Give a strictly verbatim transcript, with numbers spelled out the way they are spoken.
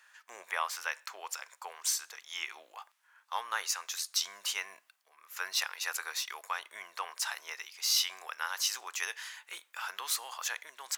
目标是在拓展公司的业务啊。好，那以上就是今天我们分享一下这个有关运动产业的一个新闻啊。其实我觉得，哎，很多时候好像运动产